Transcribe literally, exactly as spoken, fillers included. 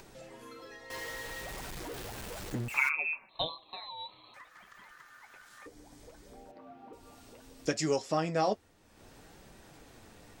That you will find out